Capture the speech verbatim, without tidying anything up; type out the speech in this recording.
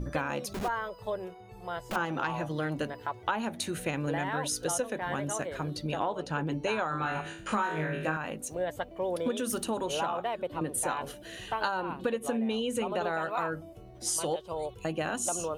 guides. Time I have learned that I have two family members, specific ones that come to me all the time, and they are my primary guides, which was a total shock in itself. Um, but it's amazing that our, our soul, I guess,